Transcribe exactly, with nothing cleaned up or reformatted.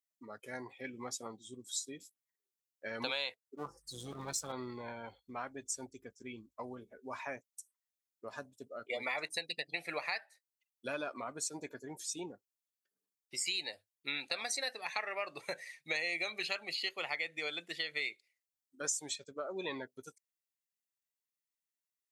مكان حلو مثلا تزوره في الصيف، آه، ممكن تمام. تروح تزور مثلا آه، معابد سانت كاترين أو الواحات. الواحات بتبقى يعني كويس. معابد سانت كاترين في الواحات؟ لا لا، معابد سانت كاترين في سينا. في سينا. امم طب ما سينا تبقى حر برضه ما هي جنب شرم الشيخ والحاجات دي، ولا انت شايف ايه؟ بس مش هتبقى قوي لأنك بتطلع